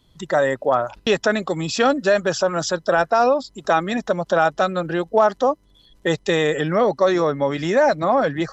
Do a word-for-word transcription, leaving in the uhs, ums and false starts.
adecuada. Y están en comisión, ya empezaron a ser tratados y también estamos tratando en Río Cuarto este, el nuevo código de movilidad, ¿no? El viejo